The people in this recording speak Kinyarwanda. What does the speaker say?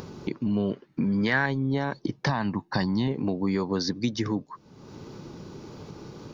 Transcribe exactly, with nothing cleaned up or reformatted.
mu myanya itandukanye mu buyobozi bw'igihugu